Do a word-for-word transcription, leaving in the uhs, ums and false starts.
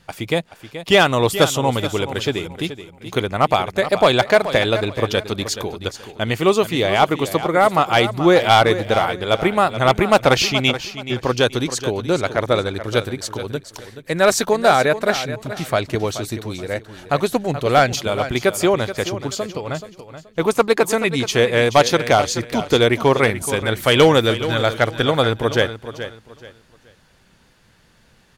che hanno lo stesso nome di quelle precedenti, quelle da una parte, e poi la cartella del progetto di Xcode. La mia filosofia è: apri questo programma, hai due aree di drive. La prima, nella prima trascini il progetto di Xcode, la cartella del progetto di Xcode, e nella seconda area trascini tutti i file che vuoi sostituire. A questo punto lanci l'applicazione, schiacci un pulsantone, e questa applicazione dice eh, va a cercarsi tutte le ricorrenze nel filone del, nella cartellona del progetto